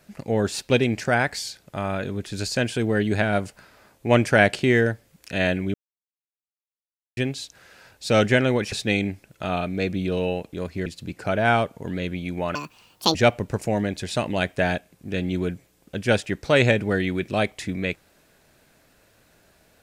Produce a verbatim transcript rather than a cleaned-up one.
or splitting tracks, uh, which is essentially where you have one track here and we so generally what you're listening, uh, maybe you'll you'll hear it to be cut out, or maybe you want to change up a performance or something like that. Then you would adjust your playhead where you would like to make